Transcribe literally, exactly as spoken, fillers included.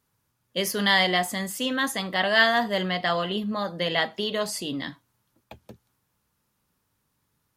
Es una de las enzimas encargadas del metabolismo de la tirosina.